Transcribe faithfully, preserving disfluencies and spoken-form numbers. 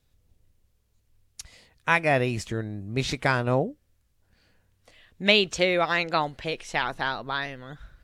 I got Eastern Michigan. Me too. I ain't going to pick South Alabama.